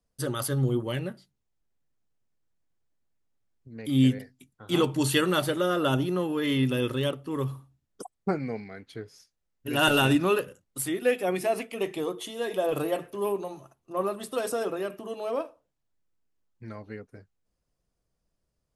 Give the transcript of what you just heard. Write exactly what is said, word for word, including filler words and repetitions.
se me hacen muy buenas. Me Y, cree. y Ajá. lo pusieron a hacer la de Aladino, güey, y la del Rey Arturo. No manches. ¿De La de qué son? Aladino, le- sí, le, a mí se hace que le quedó chida y la del Rey Arturo, ¿no, ¿no la has visto esa del Rey Arturo nueva? No, fíjate.